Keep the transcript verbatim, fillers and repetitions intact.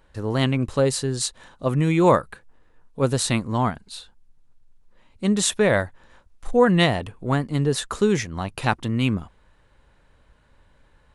to the landing places of New York or the Saint Lawrence. In despair, poor Ned went into seclusion like Captain Nemo.